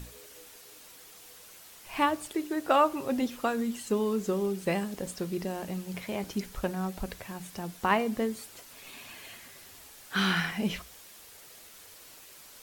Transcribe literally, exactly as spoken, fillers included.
Herzlich willkommen und ich freue mich so, so sehr, dass du wieder im Kreativpreneur-Podcast dabei bist. Ich